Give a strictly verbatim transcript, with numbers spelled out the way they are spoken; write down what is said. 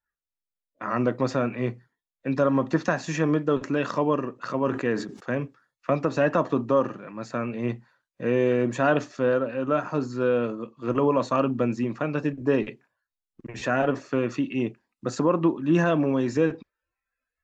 عندك مثلا ايه، انت لما بتفتح السوشيال ميديا وتلاقي خبر خبر كاذب، فاهم؟ فانت بساعتها بتضطر مثلا ايه, إيه مش عارف، آه، لاحظ آه، غلو الاسعار البنزين، فانت تتضايق. مش عارف آه، في ايه. بس برضو ليها مميزات